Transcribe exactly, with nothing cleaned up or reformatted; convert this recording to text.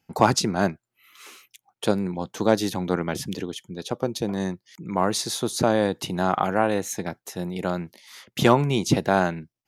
하지만 전 뭐 두 가지 정도를 말씀드리고 싶은데, 첫 번째는 마르스 소사이어티나 알알에스 같은 이런 비영리 재단